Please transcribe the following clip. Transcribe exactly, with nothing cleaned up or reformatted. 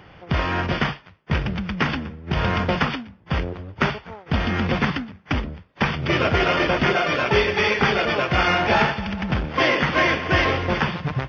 Viva, viva, viva, viva, viva, viva, viva, viva,